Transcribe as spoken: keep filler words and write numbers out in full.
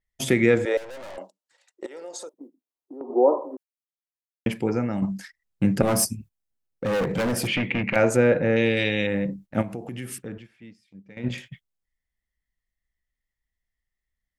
cheguei a ver ainda não. Eu não sou assim. Eu gosto de... Minha esposa não. Então, assim, é, para mim assistir aqui em casa é, é um pouco dif- é difícil, entende?